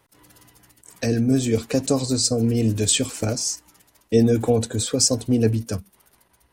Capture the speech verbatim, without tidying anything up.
Elle mesure quatorze cents milles de surface et ne compte que soixante mille habitants.